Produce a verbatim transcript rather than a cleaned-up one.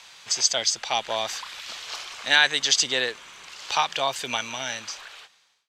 once it starts to pop off. And I think just to get it popped off in my mind.